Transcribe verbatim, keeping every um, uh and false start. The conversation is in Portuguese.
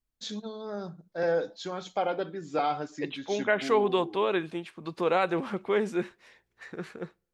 Tinha, é, tinha umas paradas bizarras, É assim, de tipo um cachorro tipo. doutor, ele tem tipo doutorado em alguma coisa.